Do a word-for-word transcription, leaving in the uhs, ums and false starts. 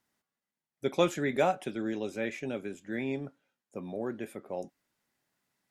The closer he got to the realization of his dream, the more difficult.